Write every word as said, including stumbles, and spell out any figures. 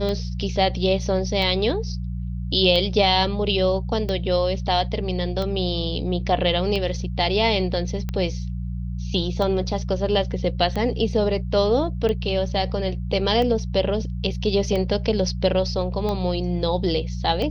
quizá diez once años, y él ya murió cuando yo estaba terminando mi, mi carrera universitaria, entonces pues sí, son muchas cosas las que se pasan y sobre todo porque, o sea, con el tema de los perros, es que yo siento que los perros son como muy nobles, ¿sabes?